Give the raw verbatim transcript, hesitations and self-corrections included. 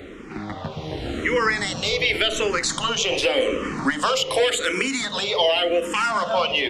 You are in a Navy vessel exclusion zone. Reverse course immediately or I will fire upon you.